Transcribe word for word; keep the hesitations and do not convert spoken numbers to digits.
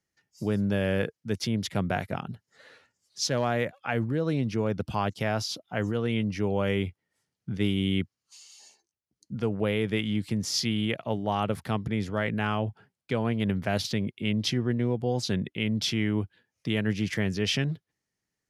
when the the teams come back on. So I I really enjoy the podcasts. I really enjoy the the way that you can see a lot of companies right now going and investing into renewables and into the energy transition.